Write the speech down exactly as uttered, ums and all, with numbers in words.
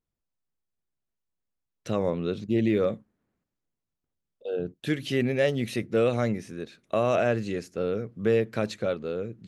Tamamdır. Geliyor. Ee, Türkiye'nin en yüksek dağı hangisidir? A. Erciyes Dağı, B. Kaçkar Dağı,